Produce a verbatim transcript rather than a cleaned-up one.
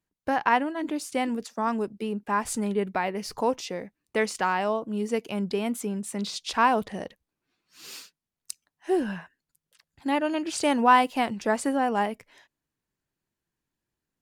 But I don't understand what's wrong with being fascinated by this culture, their style, music, and dancing since childhood. And I don't understand why I can't dress as I like,